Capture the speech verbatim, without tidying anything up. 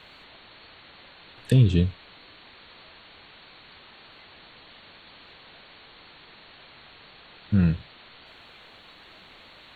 Entendi. Hum.